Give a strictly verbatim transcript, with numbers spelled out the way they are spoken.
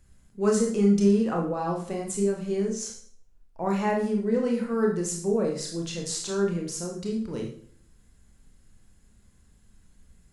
Was it indeed a wild fancy of his, or had he really heard this voice which had stirred him so deeply?